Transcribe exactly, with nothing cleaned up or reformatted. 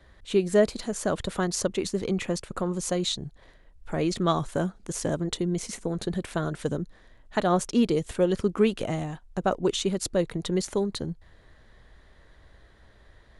She exerted herself to find subjects of interest for conversation, praised Martha, the servant whom Missus Thornton had found for them, had asked Edith for a little Greek air about which she had spoken to Miss Thornton.